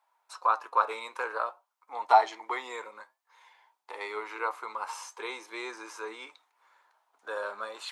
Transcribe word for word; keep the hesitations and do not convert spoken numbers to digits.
às quatro e quarenta já vontade no banheiro, né? Daí hoje eu já fui umas três vezes aí, é, mas